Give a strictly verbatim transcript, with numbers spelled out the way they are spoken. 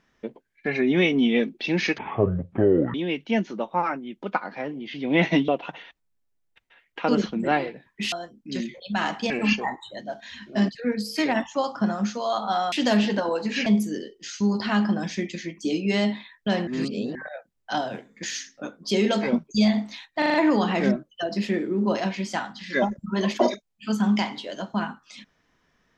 这是因为你平时看不到，因为电子的话你不打开你是永远要它它的存在的。呃，就是你把电这种感觉的，嗯、呃，就是虽然说可能说呃，是的，是的，我就是电子书，它可能是就是节约了这些。嗯呃，呃，节约了空间，但是我还是觉得，就是如果要是想，就是为了收收藏感觉的话，